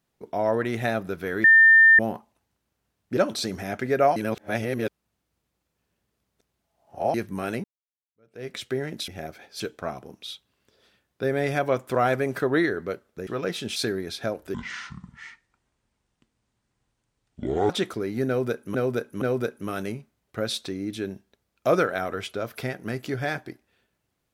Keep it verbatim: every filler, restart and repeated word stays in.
who already have the very you want. You don't seem happy at all. You know, I have you all give money, but they experience have problems. They may have a thriving career, but they relationship serious health issues. Logically, you know that know that know that money, prestige, and other outer stuff can't make you happy.